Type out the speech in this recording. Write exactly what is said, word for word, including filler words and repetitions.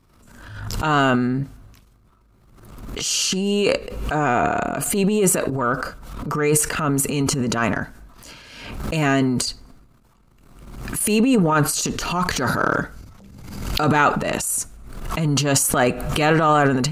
Um, she, uh, Phoebe is at work. Grace comes into the diner, and Phoebe wants to talk to her about this and just like get it all out on the